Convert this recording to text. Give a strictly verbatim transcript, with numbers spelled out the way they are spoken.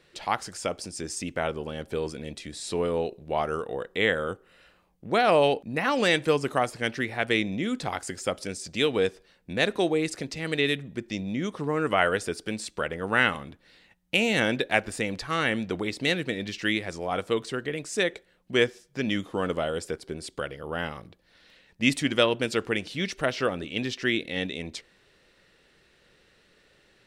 toxic substances seep out of the landfills and into soil, water, or air. Well, now landfills across the country have a new toxic substance to deal with, medical waste contaminated with the new coronavirus that's been spreading around. And at the same time, the waste management industry has a lot of folks who are getting sick with the new coronavirus that's been spreading around. These two developments are putting huge pressure on the industry and in turn